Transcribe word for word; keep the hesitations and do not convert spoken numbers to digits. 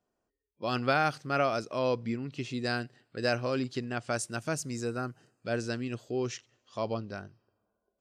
و آن وقت مرا از آب بیرون کشیدند و در حالی که نفس نفس می زدم بر زمین خشک خواباندند.